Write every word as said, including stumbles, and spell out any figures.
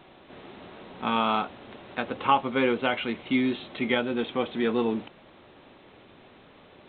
Uh, at the top of it, it was actually fused together. There's supposed to be a little